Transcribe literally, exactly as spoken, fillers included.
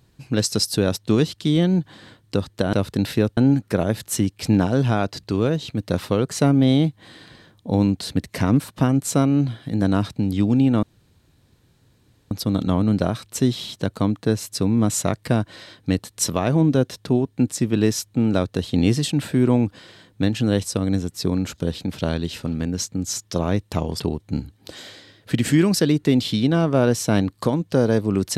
lässt das zuerst durchgehen, doch dann auf den vierten greift sie knallhart durch mit der Volksarmee und mit Kampfpanzern in der Nacht im Juni neunzehnhundertneunundachtzig. Da kommt es zum Massaker mit zweihundert toten Zivilisten laut der chinesischen Führung. Menschenrechtsorganisationen sprechen freilich von mindestens dreitausend Toten. Für die Führungselite in China war es ein konterrevolutionäres